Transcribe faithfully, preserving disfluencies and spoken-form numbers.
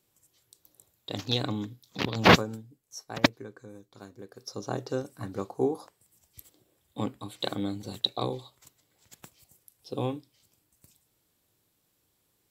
Dann hier am oberen Räumen zwei Blöcke, drei Blöcke zur Seite, ein Block hoch und auf der anderen Seite auch. So.